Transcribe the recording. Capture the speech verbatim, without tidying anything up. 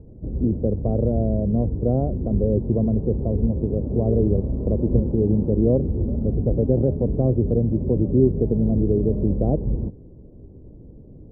I per part nostra també així ho va manifestar els Mossos d'Esquadra i el propi conseller d'Interior. El que s'ha fet és reforçar els diferents dispositius que tenim a nivell de ciutat